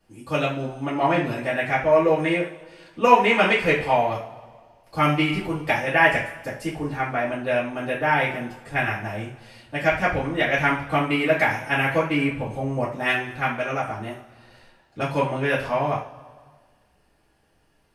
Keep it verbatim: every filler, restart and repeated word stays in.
คนละมุมมันมองไม่เหมือนกันนะครับเพราะว่าโลกนี้โลกนี้มันไม่เคยพอความดีที่คุณกะจะได้จากจากที่คุณทำไปมันจะมันจะได้กันขนาดไหนนะครับถ้าผมอยากจะทำความดีแล้วกะอนาคตดีผมคงหมดแรงทำไปแล้วล่ะป่านนี้แล้วคนมันก็จะท้อ